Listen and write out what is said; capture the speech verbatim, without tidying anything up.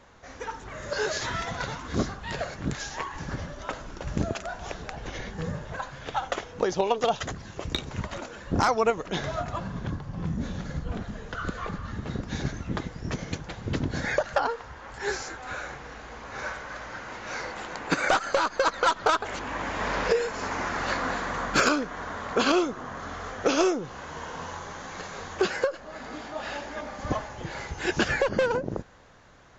Please hold on to that. Ah, whatever.